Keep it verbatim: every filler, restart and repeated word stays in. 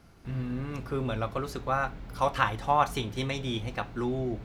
อืมคือเหมือนเราก็รู้สึกว่าเขาถ่ายทอดสิ่งที่ไม่ดีให้กับลูก